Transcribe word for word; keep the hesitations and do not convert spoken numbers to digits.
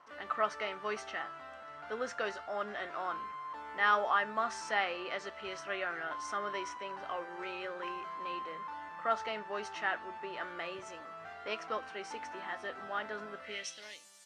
and cross-game voice chat. The list goes on and on. Now, I must say, as a P S three owner, some of these things are really needed. Cross-game voice chat would be amazing. The Xbox three sixty has it, why doesn't the P S three?